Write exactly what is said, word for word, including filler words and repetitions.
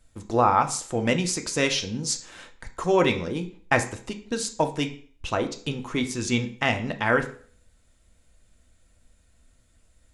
of glass for many successions accordingly as the thickness of the plate increases in an arithmetic